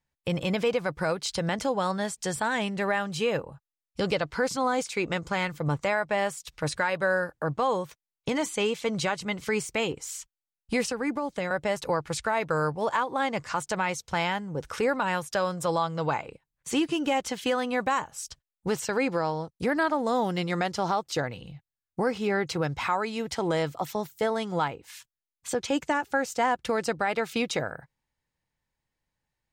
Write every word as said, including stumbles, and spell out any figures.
an innovative approach to mental wellness designed around you. You'll get a personalized treatment plan from a therapist, prescriber, or both in a safe and judgment-free space. Your Cerebral therapist or prescriber will outline a customized plan with clear milestones along the way, so you can get to feeling your best. With Cerebral, you're not alone in your mental health journey. We're here to empower you to live a fulfilling life. So take that first step towards a brighter future.